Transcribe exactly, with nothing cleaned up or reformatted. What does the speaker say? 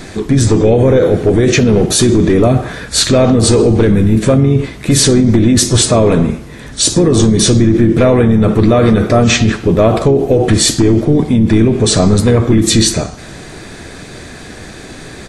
Podpis dogovore o povečanem obsegu dela skladno z obremenitvami, ki so jim bili izpostavljeni. Sporazumi so bili pripravljeni na podlagi natančnih podatkov o prispevku in delu posameznega policista.